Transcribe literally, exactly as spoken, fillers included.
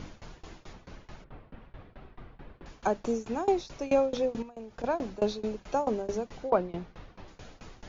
А ты знаешь, что я уже в Майнкрафт даже летал на законе?